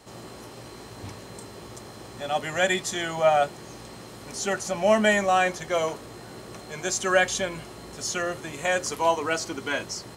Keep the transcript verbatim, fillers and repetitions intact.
And I'll be ready to uh, insert some more main line to go in this direction to serve the heads of all the rest of the beds.